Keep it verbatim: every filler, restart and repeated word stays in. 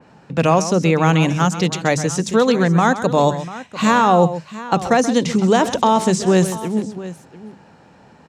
but also the Iranian hostage crisis. It's really remarkable how a president who left office with